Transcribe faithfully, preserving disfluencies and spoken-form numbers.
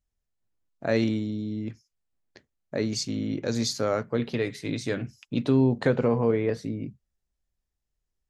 Ahí, ahí sí asisto a cualquier exhibición. ¿Y tú qué otro hobby así?